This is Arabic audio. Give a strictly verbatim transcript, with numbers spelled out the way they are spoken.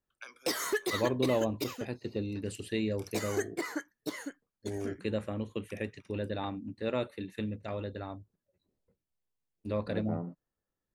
فبرضه لو هنخش في حته الجاسوسيه وكده و... وكده، فهندخل في حته ولاد العم. انت ايه رايك في الفيلم بتاع ولاد العم اللي هو كريم ولاد عبد- عم.